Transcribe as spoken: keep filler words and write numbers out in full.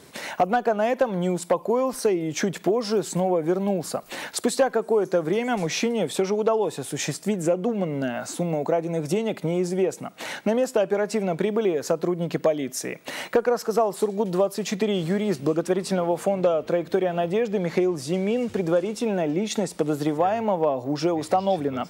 Однако на этом не успокоился и чуть позже снова вернулся. Спустя какое-то время мужчине все же удалось осуществить задуманное. Сумма украденных денег неизвестна. На место оперативно прибыли сотрудники полиции. Как рассказал Сургут двадцать четыре юрист благотворительного фонда «Траектория надежды» Михаил Зимин, предварительно личность подозреваемого уже установлена.